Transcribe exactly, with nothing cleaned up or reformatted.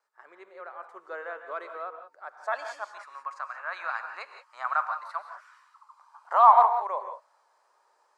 हामीले पनि एउटा अर्थुट गरेर गरेको चालीस छब्बीस हुनुपर्छ भनेर यो हामीले यहाँबाट भन्दैछौँ। र अर्को कुरो